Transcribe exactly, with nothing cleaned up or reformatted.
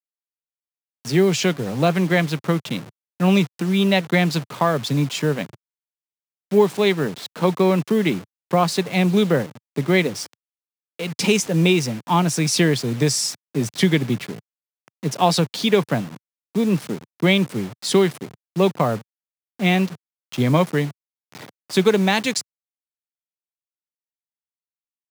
Zero sugar, eleven grams of protein, and only three net grams of carbs in each serving. Four flavors, cocoa and fruity, frosted and blueberry, the greatest. It tastes amazing. Honestly, seriously, this is too good to be true. It's also keto-friendly, gluten-free, grain-free, soy-free, low-carb, and G M O-free. So go to Magix